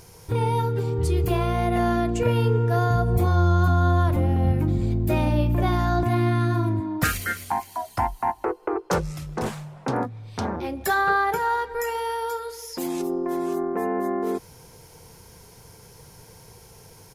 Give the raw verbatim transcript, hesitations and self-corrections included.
To get a drink of water, they fell down and got a bruise.